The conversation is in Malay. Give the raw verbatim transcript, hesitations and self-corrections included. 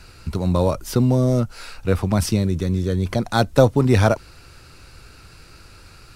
untuk membawa semua reformasi yang dijanji-janjikan ataupun diharap